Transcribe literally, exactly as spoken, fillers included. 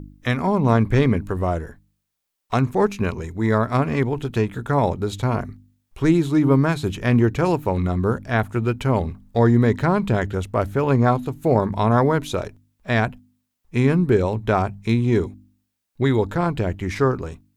an online payment provider. Unfortunately, we are unable to take your call at this time. Please leave a message and your telephone number after the tone, or you may contact us by filling out the form on our website at ian bill dot e u. We will contact you shortly.